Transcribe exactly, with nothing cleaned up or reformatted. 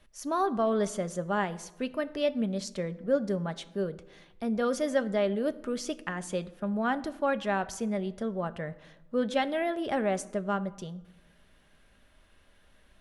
Small boluses of ice frequently administered will do much good, and doses of dilute prussic acid from one to four drops in a little water will generally arrest the vomiting.